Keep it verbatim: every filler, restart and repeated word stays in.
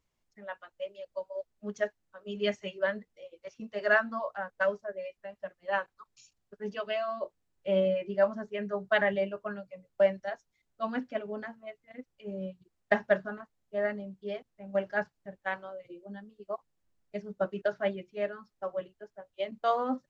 en la pandemia, cómo muchas familias se iban eh, desintegrando a causa de esta enfermedad, ¿no? Entonces yo veo, eh, digamos, haciendo un paralelo con lo que me cuentas, cómo es que algunas veces eh, las personas quedan en pie. Tengo el caso cercano de un amigo, que sus papitos fallecieron, sus abuelitos también, todos